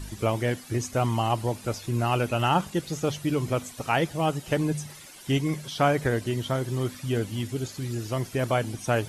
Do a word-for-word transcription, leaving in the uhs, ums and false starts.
Die Blau-Gelb-Pister Marburg das Finale. Danach gibt es das Spiel um Platz drei quasi, Chemnitz gegen Schalke, gegen Schalke null vier. Wie würdest du die Saisons der beiden bezeichnen?